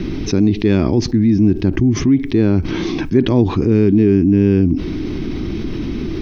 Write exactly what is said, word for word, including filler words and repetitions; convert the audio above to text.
Ist ja nicht der ausgewiesene Tattoo-Freak, der wird auch äh, eine, eine